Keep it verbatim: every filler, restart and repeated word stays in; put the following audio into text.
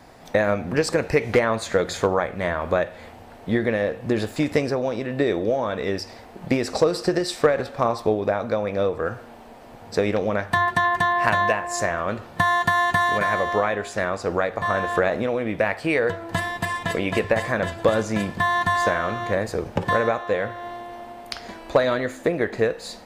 Um, we're just going to pick downstrokes for right now, but you're gonna. There's a few things I want you to do. One is be as close to this fret as possible without going over. So you don't want to have that sound. You want to have a brighter sound, so right behind the fret. You don't want to be back here where you get that kind of buzzy sound. Okay, so right about there. Play on your fingertips.